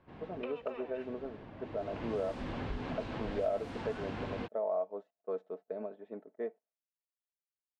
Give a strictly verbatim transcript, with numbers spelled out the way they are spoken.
Los amigos, tal vez hay algunos amigos que te van a ayudar a estudiar, que te ayuden con los trabajos y todos estos temas. Yo siento que